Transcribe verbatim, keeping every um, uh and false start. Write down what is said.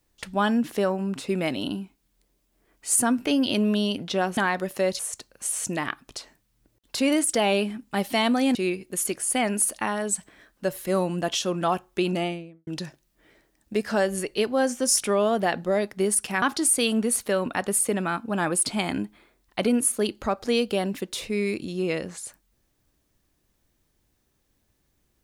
One film too many. Something in me just, I refer to, snapped. To this day, my family and to The Sixth Sense as the film that shall not be named, because it was the straw that broke this camel's. After seeing this film at the cinema when I was ten, I didn't sleep properly again for two years.